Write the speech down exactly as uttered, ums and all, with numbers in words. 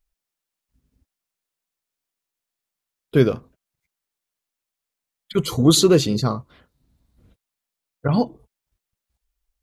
对的，就厨师的形象。然后